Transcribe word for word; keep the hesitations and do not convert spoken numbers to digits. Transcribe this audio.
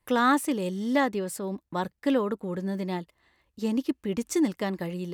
ക്ലാസ്സിൽ എല്ലാ ദിവസവും വർക്ക് ലോഡ് കൂടുന്നതിനാൽ എനിക്ക് പിടിച്ചുനിൽക്കാൻ കഴിയില്ല.